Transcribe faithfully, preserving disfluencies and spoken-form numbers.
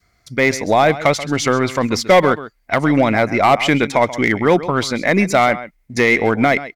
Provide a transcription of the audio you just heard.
based live customer service from Discover, everyone has the option to talk to a real person anytime, day or night.